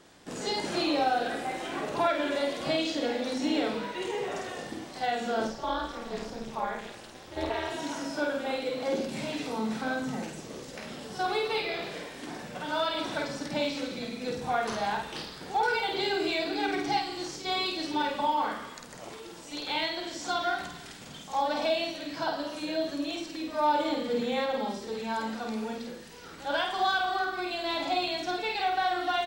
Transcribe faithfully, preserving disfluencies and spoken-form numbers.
Since the uh, Department of Education and Museum has uh, sponsored this in part, they asked us to sort of make it educational in content. So we figured an audience participation would be a good part of that. What we're going to do here is we're going to pretend the stage is my barn. It's the end of the summer. All the hay has been cut in the fields and needs to be brought in for the animals for the oncoming winter. Now that's a lot of work bringing that hay in, so I figured I'd better invite